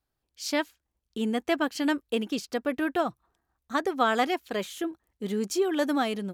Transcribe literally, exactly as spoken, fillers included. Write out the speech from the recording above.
Chef, ഇന്നത്തെ ഭക്ഷണം എനിക്ക് ഇഷ്ടപ്പെട്ടുട്ടോ . അത് വളരെ ഫ്രഷും രുചിയുള്ളതുമായിരുന്നു.